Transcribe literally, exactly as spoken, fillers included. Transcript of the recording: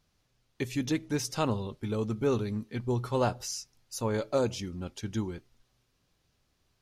If you dig this tunnel below the building, it will collapse, so I urge you not to do it.